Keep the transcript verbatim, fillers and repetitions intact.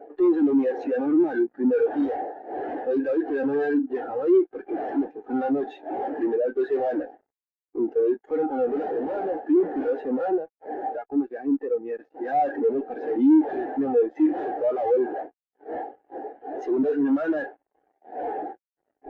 Entonces en la universidad normal, el primer día. El David ya no había llegado ahí porque se me fue en la noche, las primeras dos semanas. Entonces fueron pasando las semanas, primera semana, ya conocí a gente de la universidad, teníamos parceritos, teníamos el circo, toda la vuelta. Segunda semana,